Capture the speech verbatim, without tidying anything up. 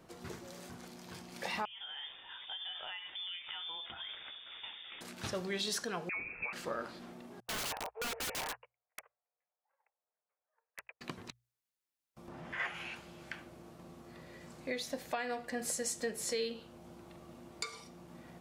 How so we're just gonna wait for here's the final consistency.